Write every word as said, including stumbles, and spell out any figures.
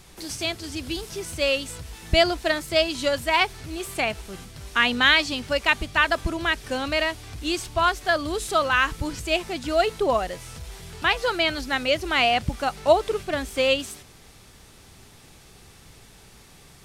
mil oitocentos e vinte e seis pelo francês Joseph Nicéphore. A imagem foi captada por uma câmera e exposta à luz solar por cerca de oito horas. Mais ou menos na mesma época, outro francês